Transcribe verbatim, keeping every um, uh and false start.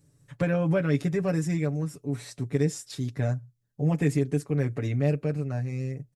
Pero bueno, ¿y qué te parece, digamos, uf, tú que eres chica? ¿Cómo te sientes con el primer personaje